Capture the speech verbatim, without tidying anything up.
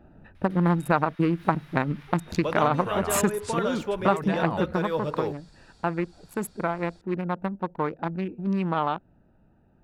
Tak ona vzala v její parfém a stříkala ho pod sestru vlastně až do toho pokoje. Aby sestra, jak půjde na ten pokoj, aby vnímala,